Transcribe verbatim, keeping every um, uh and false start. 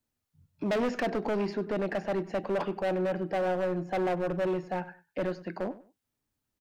Bai eskatuko dizute nekazaritza ekologikoan oinarrituta dagoen salda bordelesa erosteko?